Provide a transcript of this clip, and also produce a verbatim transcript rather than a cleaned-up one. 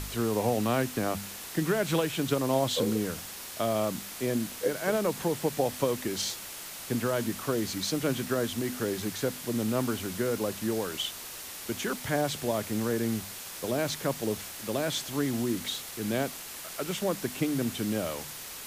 through the whole night now. Congratulations on an awesome year. Um, and, and I know Pro Football Focus can drive you crazy. Sometimes it drives me crazy, except when the numbers are good like yours. But your pass blocking rating the last couple of, the last three weeks in that, I just want the kingdom to know